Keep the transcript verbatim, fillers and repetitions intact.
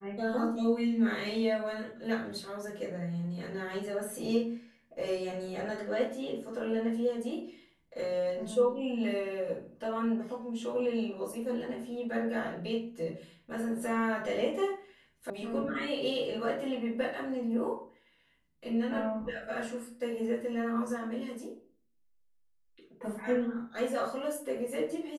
عايزة. فهطول معايا وانا لا مش عاوزة كده، يعني انا عايزة بس ايه، آه، يعني انا دلوقتي الفترة اللي انا فيها دي آه، مم. شغل، آه، طبعا بحكم شغل الوظيفة اللي انا فيه برجع البيت آه، مثلا الساعة تلاتة، فبيكون مم. معايا ايه الوقت اللي بيتبقى من اليوم، ان انا اه. ببدأ بقى اشوف التجهيزات اللي انا عاوزة اعملها دي. طب حلو. فانا عايزة اخلص التجهيزات دي